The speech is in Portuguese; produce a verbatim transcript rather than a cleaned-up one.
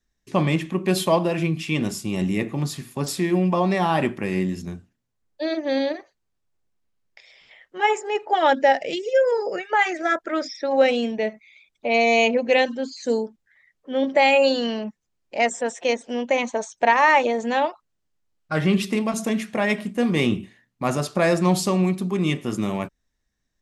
Principalmente pro pessoal da Argentina, assim, ali é como se fosse um balneário para eles, né? Uhum. Mas me conta, e, o, e mais lá para o sul ainda, é, Rio Grande do Sul, não tem essas que, não tem essas praias, não? A gente tem bastante praia aqui também, mas as praias não são muito bonitas, não.